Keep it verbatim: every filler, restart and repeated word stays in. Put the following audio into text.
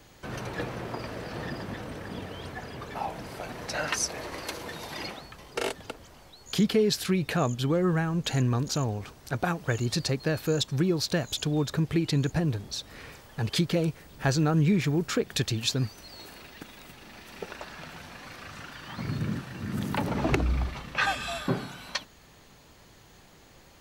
Oh, fantastic. Kike's three cubs were around ten months old, about ready to take their first real steps towards complete independence, and Kike has an unusual trick to teach them.